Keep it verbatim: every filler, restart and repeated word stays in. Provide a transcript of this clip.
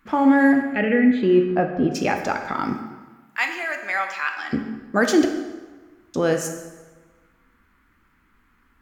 Palmer, editor-in-chief of D T F dot com. I'm here with Meryl Catlin, merchandise